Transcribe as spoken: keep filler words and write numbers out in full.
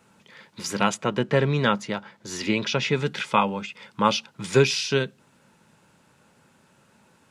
Wzrasta determinacja, zwiększa się wytrwałość, masz wyższy